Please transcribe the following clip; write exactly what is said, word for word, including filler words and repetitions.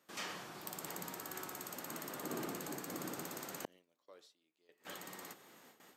And the closer you get